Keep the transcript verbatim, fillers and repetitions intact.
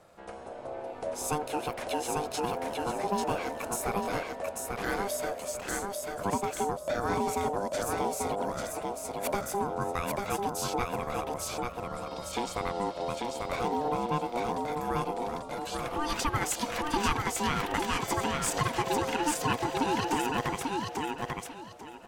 せんきゅうひゃくきゅうじゅういちねんイギリスで発掘されたアロサウルスです。これだけのパワーリザーブを実現するにはふたつの問題を解決しなければ解決しなければ小さな部分で小さなタイミングのエネルギーを蓄えるには翻訳者は好きな天者は好きなつまりは好きなつまりは好きな